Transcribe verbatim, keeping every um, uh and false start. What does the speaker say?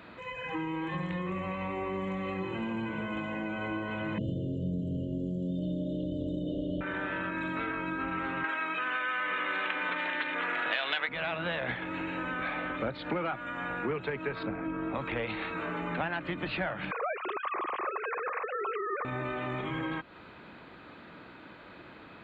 They'll never get out of there. Let's split up. We'll take this side. Okay. Try not to hit the sheriff.